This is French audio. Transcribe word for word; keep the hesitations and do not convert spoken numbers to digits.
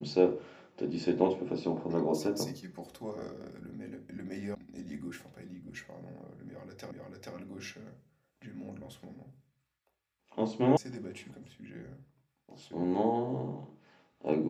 Comme ça, t'as dix-sept ans, tu peux facilement prendre la grosse C'est tête, c'est hein. qui pour toi euh, le, me- le meilleur ailier gauche, enfin pas ailier gauche, pardon, euh, le meilleur latéral, meilleur latéral gauche euh, du monde là, en ce moment? En ce moment, C'est débattu comme sujet. euh, en ce moment, à,